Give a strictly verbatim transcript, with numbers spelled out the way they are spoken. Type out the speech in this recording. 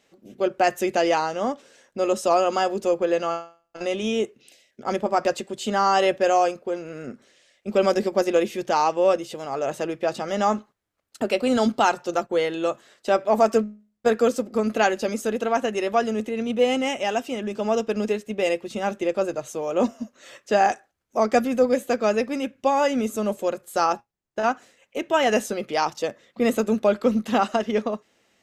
quel pezzo italiano, non lo so, non ho mai avuto quelle nonne lì. A mio papà piace cucinare, però in quel, in quel modo che io quasi lo rifiutavo, dicevo no, allora se a lui piace a me no. Ok, quindi non parto da quello, cioè ho fatto il percorso contrario, cioè mi sono ritrovata a dire voglio nutrirmi bene e alla fine l'unico modo per nutrirti bene è cucinarti le cose da solo, cioè ho capito questa cosa e quindi poi mi sono forzata e poi adesso mi piace, quindi è stato un po' il contrario.